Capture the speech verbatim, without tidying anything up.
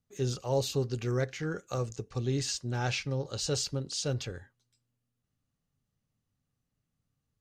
is also the director of the Police National Assessment Centre.